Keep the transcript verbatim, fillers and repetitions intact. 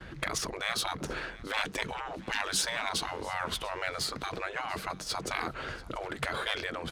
Om det är så att V T O paralyseras av vad de stora medlemsstaterna gör för att, så att säga, olika skiljedoms